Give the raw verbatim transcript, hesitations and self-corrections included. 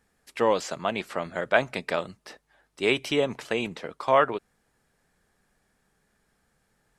withdraw some money from her bank account. The A T M claimed her card was